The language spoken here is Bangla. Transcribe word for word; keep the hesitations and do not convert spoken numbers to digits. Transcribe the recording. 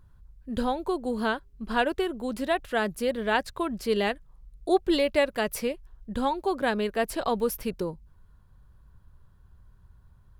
ঢঙ্ক গুহা ভারতের গুজরাট রাজ্যের রাজকোট জেলার উপলেটার কাছে ঢঙ্ক গ্রামের কাছে অবস্থিত।